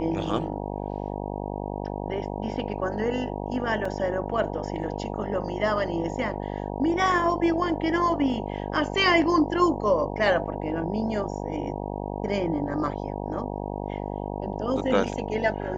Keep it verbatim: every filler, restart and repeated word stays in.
Eh, Ajá. Dice que cuando él iba a los aeropuertos y los chicos lo miraban y decían, mirá, Obi-Wan Kenobi, hace algún truco. Claro, porque los niños eh, creen en la magia, ¿no? Entonces Total. Dice que él aprovechó